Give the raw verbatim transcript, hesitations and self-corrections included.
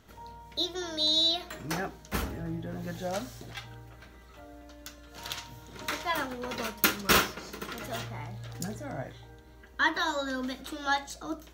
Even me. Yep. Are you doing a good job? I got a little too much. It's okay. That's all right. I got a little bit too much. I'll